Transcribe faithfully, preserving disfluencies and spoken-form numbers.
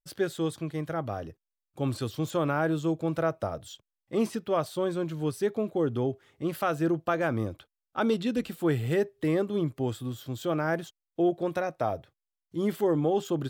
das pessoas com quem trabalha, como seus funcionários ou contratados, em situações onde você concordou em fazer o pagamento, à medida que foi retendo o imposto dos funcionários ou contratado, e informou sobre